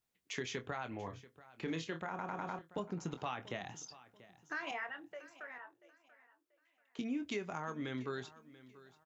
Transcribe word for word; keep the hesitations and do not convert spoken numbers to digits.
Trisha Pridemore. Commissioner Pridemore, welcome to the podcast. Hi, Adam. Thanks for having me. Can you give our members